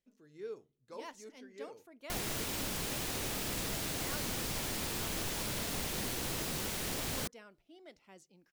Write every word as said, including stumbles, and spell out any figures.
For you. Go yes, future and you. Don't forget. Down payment has increased.